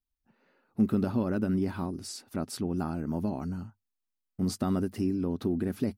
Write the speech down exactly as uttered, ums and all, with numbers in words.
Hon kunde höra den ge hals för att slå larm och varna. Hon stannade till och tog reflex